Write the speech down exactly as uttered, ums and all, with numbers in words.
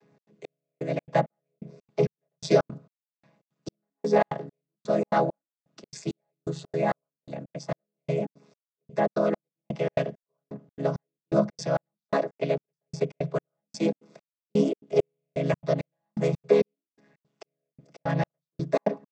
de la etapa de educación. Y ya el uso de agua, que sí el uso de agua en la empresa eh, está todo lo que tiene que ver con los activos que se van a usar, que la empresa dice que después va a decir, y eh, las toneladas de especies que van a resultar